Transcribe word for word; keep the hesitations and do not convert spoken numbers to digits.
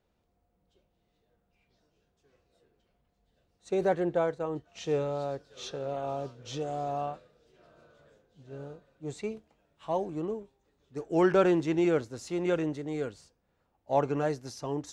Say that entire sound, ch, ch, ja, ja. You see how, you know, the older engineers, the senior engineers organize the sound